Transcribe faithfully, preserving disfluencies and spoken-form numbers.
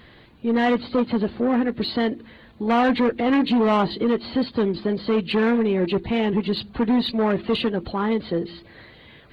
The United States has a four hundred percent larger energy loss in its systems than, say, Germany or Japan, who just produce more efficient appliances.